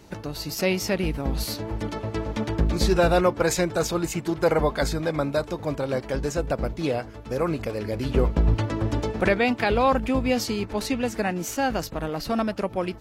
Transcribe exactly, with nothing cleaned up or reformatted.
y seis heridos. Un ciudadano presenta solicitud de revocación de mandato contra la alcaldesa tapatía, Verónica Delgadillo. Prevén calor, lluvias y posibles granizadas para la zona metropolitana.